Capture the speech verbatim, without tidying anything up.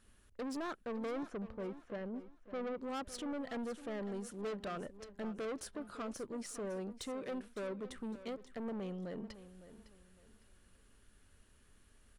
It was not a lonesome place then, for the lobstermen and their families lived on it, and boats were constantly sailing to and fro between it and the mainland.